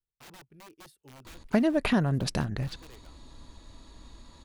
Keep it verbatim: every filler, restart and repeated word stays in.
I never can understand it.